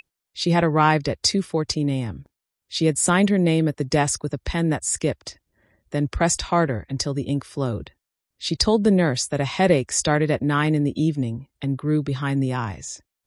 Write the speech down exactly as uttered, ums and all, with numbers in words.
She had arrived at two fourteen a m She had signed her name at the desk with a pen that skipped, then pressed harder until the ink flowed. She told the nurse that a headache started at nine in the evening and grew behind the eyes.